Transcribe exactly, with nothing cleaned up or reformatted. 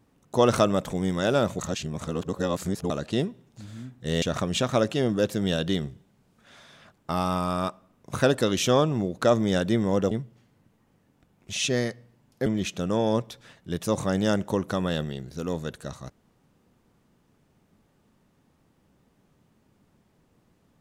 כל אחד מהתחומים האלה, אנחנו חשים החלות דוקר סמית חלקים, שהחמישה חלקים הם בעצם יעדים. החלק הראשון מורכב מיעדים מאוד ארוכים, שהם להשתנות לצורך העניין כל כמה ימים, זה לא עובד ככה.